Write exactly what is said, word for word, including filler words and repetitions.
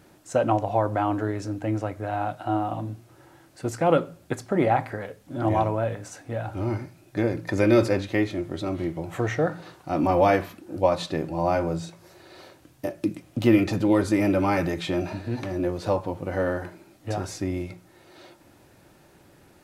setting all the hard boundaries and things like that. Um, so it's got a, it's pretty accurate in a yeah. lot of ways. Yeah. All right, good. Because I know it's education for some people. For sure. Uh, my wife watched it while I was getting to towards the end of my addiction, mm-hmm. and it was helpful for her yeah. to see